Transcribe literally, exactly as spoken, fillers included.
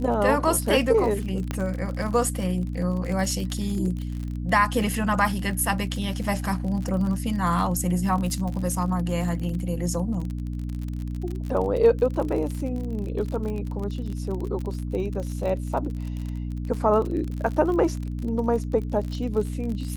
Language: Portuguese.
Não, então eu gostei do conflito. Eu, eu gostei. Eu, eu achei que dá aquele frio na barriga de saber quem é que vai ficar com o trono no final, se eles realmente vão começar uma guerra ali entre eles ou não. Então, eu, eu também, assim, eu também, como eu te disse, eu, eu gostei da série, sabe? Que eu falo, até numa, numa expectativa, assim, de